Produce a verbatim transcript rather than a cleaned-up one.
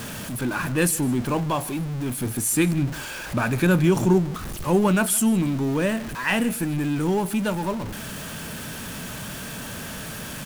في الاحداث وبيتربع في ايد في, في السجن، بعد كده بيخرج هو نفسه من جواه عارف ان اللي هو فيه ده غلط.